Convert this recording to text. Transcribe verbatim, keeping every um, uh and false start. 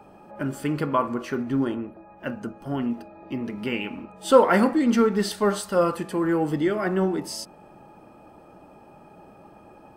and think about what you're doing at the point in the game. So I hope you enjoyed this first uh, tutorial video. I know it's